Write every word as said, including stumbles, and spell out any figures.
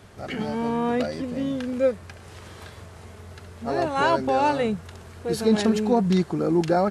Ai, que linda. Olha lá o pólen. Isso que a gente chama de corbícula, lugar